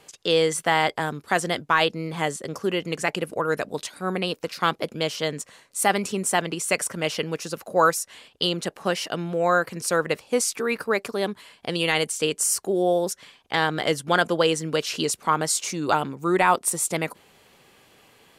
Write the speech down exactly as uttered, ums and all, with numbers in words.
is that um, President Biden has included an executive order that will terminate the Trump admissions seventeen seventy-six Commission, which is, of course, aimed to push a more conservative history curriculum in the United States schools um, as one of the ways in which he has promised to um, root out systemic